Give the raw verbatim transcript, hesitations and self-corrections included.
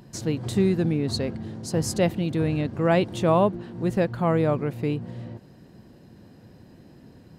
to the music. So Stephanie doing a great job with her choreography.